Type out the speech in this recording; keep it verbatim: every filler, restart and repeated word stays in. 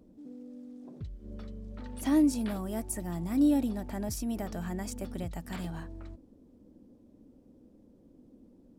さんじのおやつが何よりの楽しみだと話してくれた彼は、